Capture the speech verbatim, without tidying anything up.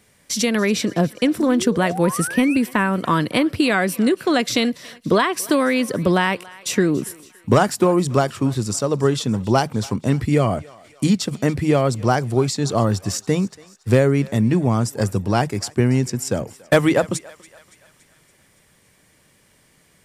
generation of influential Black voices can be found on N P R's new collection, Black Stories, Black Truths. Black Stories, Black Truths is a celebration of Blackness from N P R. Each of N P R's Black voices are as distinct, varied, and nuanced as the Black experience itself. Every episode...